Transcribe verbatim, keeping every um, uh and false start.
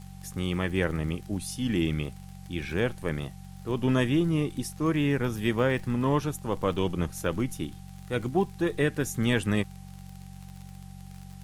с неимоверными усилиями и жертвами, то дуновение истории развивает множество подобных событий, как будто это снежные